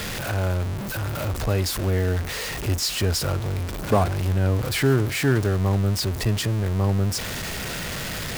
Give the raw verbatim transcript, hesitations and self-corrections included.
um, a place where it's just ugly. Right. Uh, you know, sure, sure, there are moments of tension. There are moments